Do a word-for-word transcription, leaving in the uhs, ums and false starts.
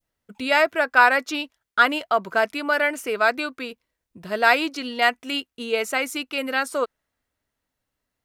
UTI प्रकाराचीं आनी अपघाती मरण सेवा दिवपी, धलाई जिल्ल्यांतलीं ईएसआयसी केंद्रां सोद.